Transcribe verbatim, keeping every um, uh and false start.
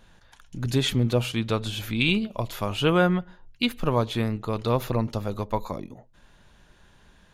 Gdyśmy doszli do drzwi, otworzyłem i wprowadziłem go do frontowego pokoju.